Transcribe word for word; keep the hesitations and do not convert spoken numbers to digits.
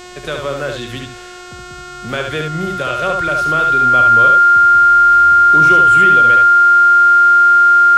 Intervenant, j'ai vu, m'avait mis dans remplacement d'une marmotte. Aujourd'hui, le